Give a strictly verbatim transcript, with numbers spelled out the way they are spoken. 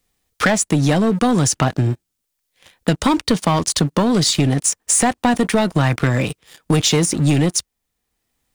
Press the yellow bolus button. The pump defaults to bolus units set by the drug library, which is units